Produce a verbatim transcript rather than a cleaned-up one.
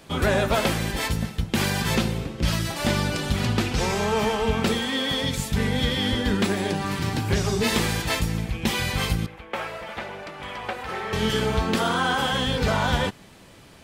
Forever. Holy Spirit, fill me. Fill my